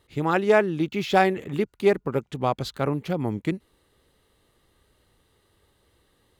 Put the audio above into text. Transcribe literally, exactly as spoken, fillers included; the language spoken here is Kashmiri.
ہِمالیا لیٖٔچی شاین لِپ کییر پروڈکٹ واپس کرُن چھا ممکن؟